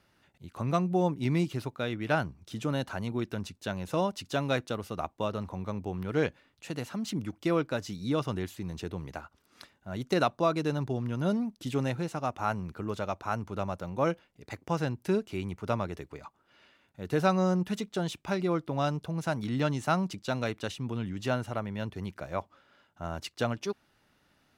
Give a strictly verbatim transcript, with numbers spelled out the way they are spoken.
이 건강보험 임의 계속가입이란 기존에 다니고 있던 직장에서 직장가입자로서 납부하던 건강보험료를 최대 삼십육 개월까지 이어서 낼 수 있는 제도입니다. 아, 이때 납부하게 되는 보험료는 기존에 회사가 반, 근로자가 반 부담하던 걸 백 퍼센트 개인이 부담하게 되고요. 대상은 퇴직 전 십팔 개월 동안 통산 일 년 이상 직장가입자 신분을 유지한 사람이면 되니까요. 아, 직장을 쭉